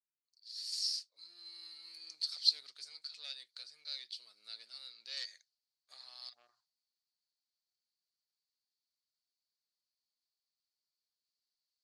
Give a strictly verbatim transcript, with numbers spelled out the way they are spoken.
음 갑자기 그렇게 생각하려니까 생각이 좀 안 나긴 하는데 아